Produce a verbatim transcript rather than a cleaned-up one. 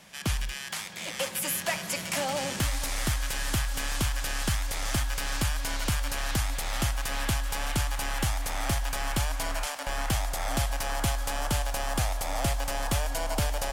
It's a spectacle.